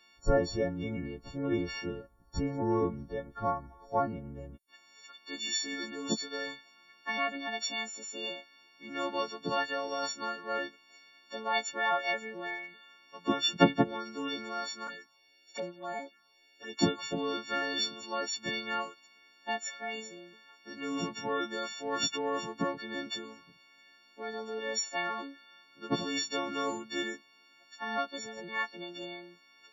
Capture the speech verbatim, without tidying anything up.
在线英语听力室 听 room 点 com 欢迎您。Did you see the news today? I haven't had a chance to see it. You know about the blackout last night, right? The lights were out everywhere. A bunch of people went looting last night. They what? They took full advantage of the lights being out. That's crazy. The news reported that four stores were broken into. Were the looters found? The police don't know who did it. I hope this doesn't happen again.